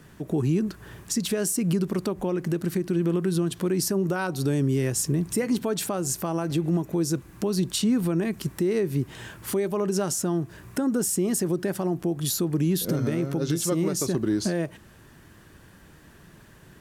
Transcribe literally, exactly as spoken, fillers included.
ocorrido se tivesse seguido o protocolo aqui da Prefeitura de Belo Horizonte. Por isso são dados da O M S, né? Se é que a gente pode faz, falar de alguma coisa positiva, né, que teve, foi a valorização tanto da ciência, eu vou até falar um pouco de, sobre isso também. Uhum, um pouco a gente vai ciência, conversar sobre isso. É,